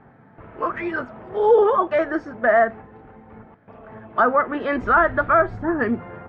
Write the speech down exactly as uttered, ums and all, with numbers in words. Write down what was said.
Oh, Jesus. Oh, okay, this is bad. Why weren't we inside the first time?